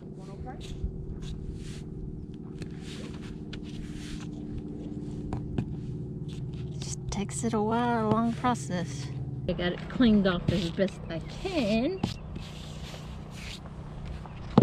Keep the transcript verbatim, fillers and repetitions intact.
One okay? Just takes it a while, a long process. I got it cleaned off as best I can.